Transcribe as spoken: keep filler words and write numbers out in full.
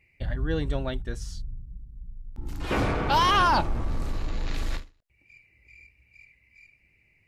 Yeah, I really don't like this. Ah!